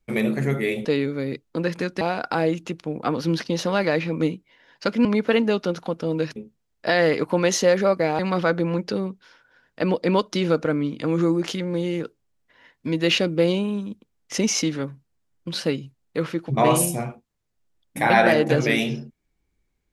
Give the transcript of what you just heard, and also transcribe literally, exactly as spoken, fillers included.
Também nunca joguei. Tenho, velho. Undertale tá aí, tipo, as musiquinhas são legais também. Só que não me prendeu tanto quanto o Undertale. É, eu comecei a jogar, tem uma vibe muito emo- emotiva pra mim. É um jogo que me, me deixa bem sensível. Não sei. Eu fico bem, Nossa, bem cara, eu bad às vezes. também.